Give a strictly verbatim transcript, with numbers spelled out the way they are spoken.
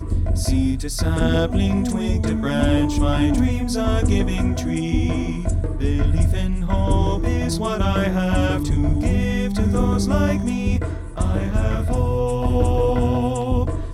Seed to sapling, twig to branch, my dream's a giving tree. Belief and hope is what I have to give to those like me. I have hope.